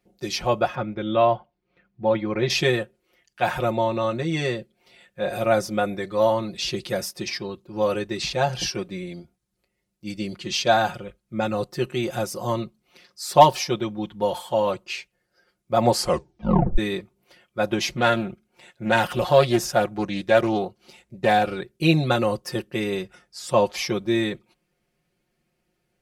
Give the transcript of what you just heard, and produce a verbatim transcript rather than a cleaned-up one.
دژها به حمدالله با یورش قهرمانانه رزمندگان شکسته شد. وارد شهر شدیم، دیدیم که شهر مناطقی از آن صاف شده بود با خاک و مسابقه و دشمن نقلهای سربریده رو در این مناطق صاف شده